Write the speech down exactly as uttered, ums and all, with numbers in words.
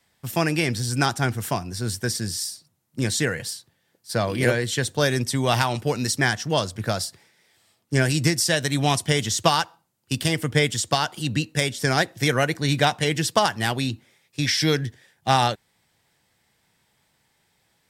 for fun and games. This is not time for fun. This is, this is you know, serious. So, you yep. know, it's just played into uh, how important this match was because, you know, he did say that he wants Page's spot. He came for Page's spot. He beat Page tonight. Theoretically, he got Page's spot. Now we, he should uh,